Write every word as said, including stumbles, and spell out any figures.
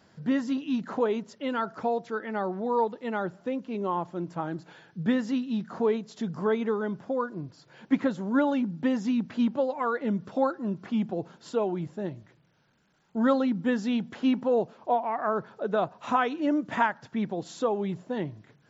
Busy equates in our culture, in our world, in our thinking oftentimes, busy equates to greater importance. Because really busy people are important people, so we think. Really busy people are, are the high impact people, so we think.